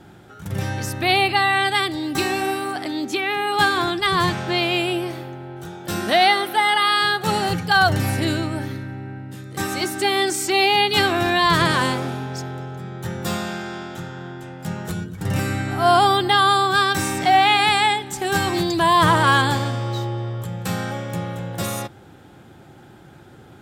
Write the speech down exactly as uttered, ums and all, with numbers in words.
It's bigger than you, and you are not me. The length that I would go to, the distance in your eyes. Oh no, I've said too much.